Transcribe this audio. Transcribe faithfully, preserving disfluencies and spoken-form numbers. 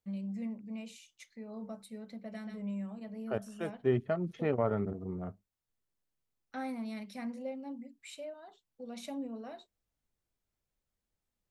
Hani gün güneş çıkıyor, batıyor, tepeden dönüyor ya da Evet, yıldızlar. sürekli değişen bir şey var en azından. Aynen, yani kendilerinden büyük bir şey var. Ulaşamıyorlar.